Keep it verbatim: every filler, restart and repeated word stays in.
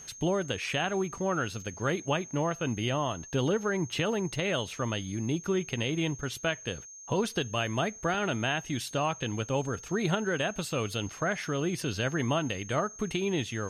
explored the shadowy corners of the Great White North and beyond, delivering chilling tales from a uniquely Canadian perspective. Hosted by Mike Brown and Matthew Stockton with over three hundred episodes and fresh releases every Monday, Dark Poutine is your